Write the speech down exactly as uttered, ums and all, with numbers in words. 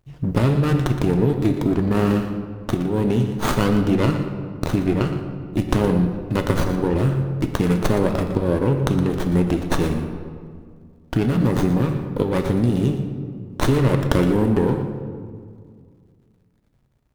Dano man kipyemo i gudi ma kilwongo ni fangila kibira i taun ma Kafangola i kine kawa aboro ki nusu me diceng. Twina Mazima owacho ni Gerard Kayondo